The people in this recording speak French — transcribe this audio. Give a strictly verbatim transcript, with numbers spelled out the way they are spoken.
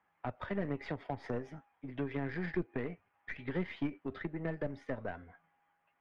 Après l'annexion française, il devient juge de paix, puis greffier au tribunal d'Amsterdam.